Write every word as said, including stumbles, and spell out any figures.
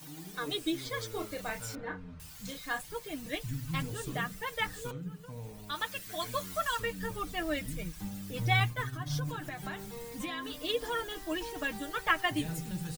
আমি বিশ্বাস করতে পারছি না যে স্বাস্থ্য কেন্দ্রে একজন ডাক্তার দেখানোর জন্য আমাকে কতক্ষণ অপেক্ষা করতে হয়েছে। এটা একটা হাস্যকর ব্যাপার যে আমি এই ধরনের পরিষেবার জন্য টাকা দিচ্ছি।